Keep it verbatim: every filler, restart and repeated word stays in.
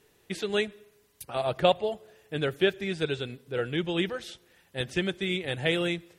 Recently, uh, a couple in their fifties that is a, that are new believers, and Timothy and Haley